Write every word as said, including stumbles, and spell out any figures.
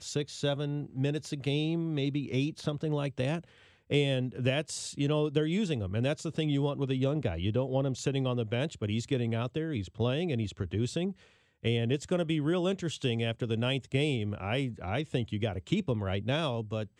six, seven minutes a game, maybe eight, something like that. And that's, you know, they're using him. And that's the thing you want with a young guy. You don't want him sitting on the bench, but he's getting out there, he's playing, and he's producing. And it's going to be real interesting after the ninth game. I, I think you got to keep him right now, but